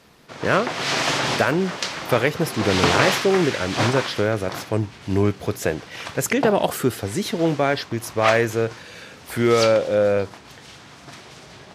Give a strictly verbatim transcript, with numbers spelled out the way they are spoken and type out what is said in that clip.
ja, dann verrechnest du deine Leistung mit einem Umsatzsteuersatz von null Prozent. Das gilt aber auch für Versicherungen beispielsweise, für